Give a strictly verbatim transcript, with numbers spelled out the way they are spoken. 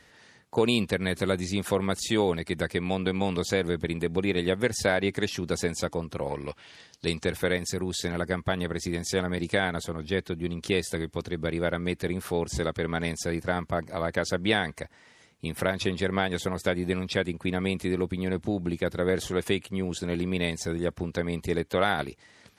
Con internet la disinformazione, che da che mondo in mondo serve per indebolire gli avversari, è cresciuta senza controllo. Le interferenze russe nella campagna presidenziale americana sono oggetto di un'inchiesta che potrebbe arrivare a mettere in forse la permanenza di Trump alla Casa Bianca. In Francia e in Germania sono stati denunciati inquinamenti dell'opinione pubblica attraverso le fake news nell'imminenza degli appuntamenti elettorali.